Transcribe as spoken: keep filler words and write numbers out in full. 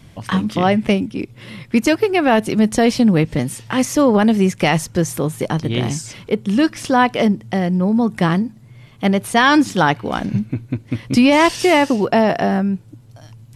Oh, I'm fine, you. Thank you. We're talking about imitation weapons. I saw one of these gas pistols the other yes. day. It looks like an, a normal gun, and it sounds like one. Do you have to have uh, um,